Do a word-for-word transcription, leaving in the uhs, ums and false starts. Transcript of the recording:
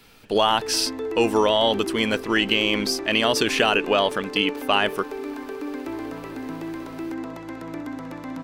blocks overall between the three games, and he also shot it well from deep, five for